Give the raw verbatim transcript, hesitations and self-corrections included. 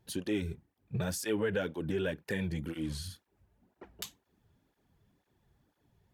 Today, na say weather go dey like ten degrees.